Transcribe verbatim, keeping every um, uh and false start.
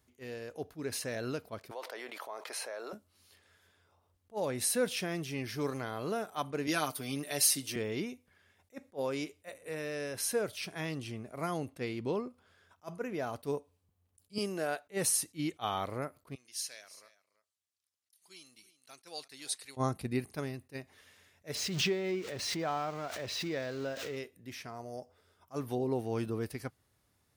eh, oppure Cell, qualche volta io dico anche Cell. Poi Search Engine Journal, abbreviato in S E J, e poi eh, Search Engine Roundtable, abbreviato in S E R, quindi S E R. Quindi tante volte io scrivo anche direttamente S E J, S E R, S E L, e diciamo al volo voi dovete capire